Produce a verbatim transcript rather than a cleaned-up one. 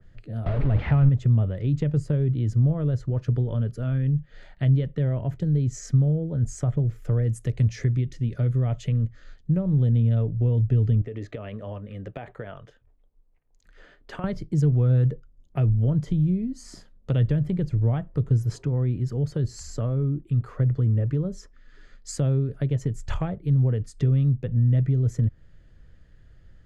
uh, like How I Met Your Mother. Each episode is more or less watchable on its own, and yet there are often these small and subtle threads that contribute to the overarching non-linear world building that is going on in the background. Tight is a word I want to use, but I don't think it's right because the story is also so incredibly nebulous. So I guess it's tight in what it's doing, but nebulous in